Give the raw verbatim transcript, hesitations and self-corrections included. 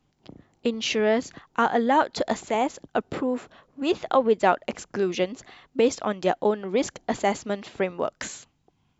Insurers are allowed to assess approve with or without exclusions based on their own risk assessment frameworks